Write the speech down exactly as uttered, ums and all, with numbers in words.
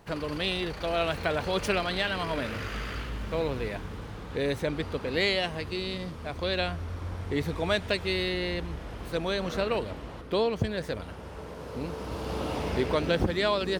Están dormir hasta las ocho de la mañana más o menos, todos los días. Eh, se han visto peleas aquí afuera y se comenta que se mueve mucha droga, todos los fines de semana. ¿Mm? Y cuando es feriado, al día